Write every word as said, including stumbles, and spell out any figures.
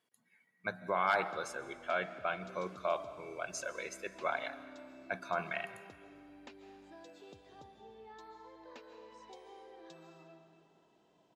McBride was a retired bunco cop who once arrested Ryan, a con man.